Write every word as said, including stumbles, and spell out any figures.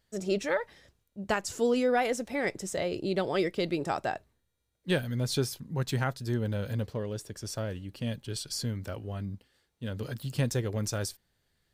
As a teacher, that's fully your right as a parent to say you don't want your kid being taught that. Yeah, I mean, that's just what you have to do in a in a pluralistic society. You can't just assume that one, you know, you can't take a one size